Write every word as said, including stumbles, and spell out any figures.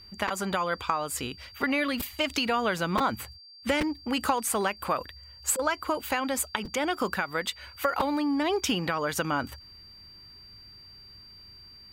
one thousand dollars policy for nearly fifty dollars a month. Then we called SelectQuote. SelectQuote found us identical coverage for only nineteen dollars a month.